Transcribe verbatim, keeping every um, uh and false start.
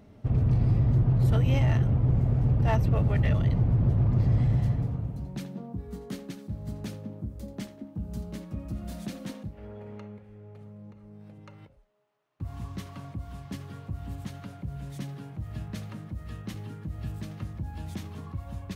So yeah, that's what we're doing.